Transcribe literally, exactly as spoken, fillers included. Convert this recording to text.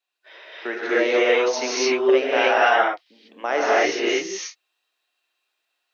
Porque aí eu consigo treinar mais vezes